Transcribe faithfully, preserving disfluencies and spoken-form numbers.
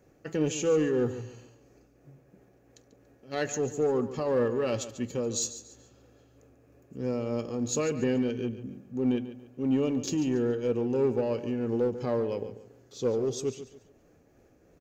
not going to show your actual forward power at rest, because uh, on sideband, it, it, when it when you unkey, you're at a low vol, you're at a low power level. So we'll switch.